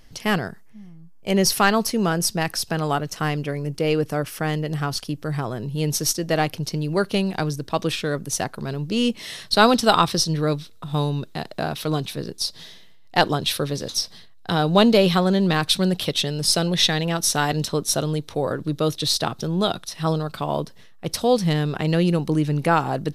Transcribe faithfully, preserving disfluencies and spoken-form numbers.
Tanner. Mm. In his final two months, Max spent a lot of time during the day with our friend and housekeeper, Helen. He insisted that I continue working. I was the publisher of the Sacramento Bee, so I went to the office and drove home at, uh, for lunch visits, at lunch for visits. Uh, one day, Helen and Max were in the kitchen. The sun was shining outside until it suddenly poured. We both just stopped and looked. Helen recalled, I told him, I know you don't believe in God, but